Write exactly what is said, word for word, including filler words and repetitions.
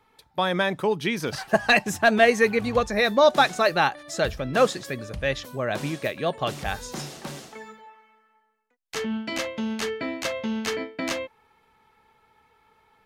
by a man called Jesus. That's amazing. If you want to hear more facts like that, search for No Such Thing as a Fish wherever you get your podcasts.